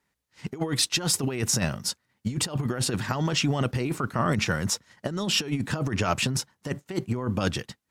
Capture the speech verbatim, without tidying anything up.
It works just the way it sounds. You tell Progressive how much you want to pay for car insurance, and they'll show you coverage options that fit your budget.